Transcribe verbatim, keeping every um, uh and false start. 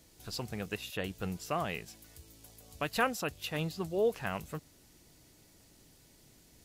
for something of this shape and size. By chance I changed the wall count from